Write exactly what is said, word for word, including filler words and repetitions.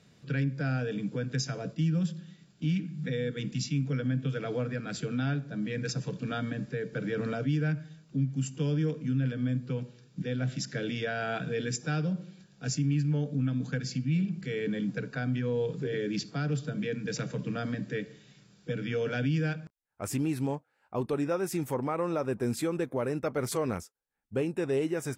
treinta delincuentes abatidos y eh, veinticinco elementos de la Guardia Nacional también desafortunadamente perdieron la vida, un custodio y un elemento de la Fiscalía del Estado. Asimismo, una mujer civil que en el intercambio de disparos también desafortunadamente perdió la vida. Asimismo, autoridades informaron la detención de cuarenta personas, veinte de ellas están